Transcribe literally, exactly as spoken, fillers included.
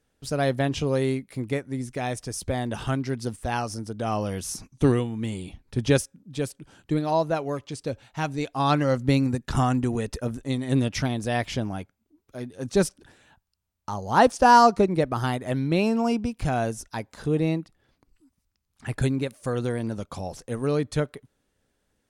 that I eventually can get these guys to spend hundreds of thousands of dollars through me to just just doing all of that work just to have the honor of being the conduit of in, in the transaction. Like I, just a lifestyle I couldn't get behind, and mainly because I couldn't I couldn't get further into the cult. It really took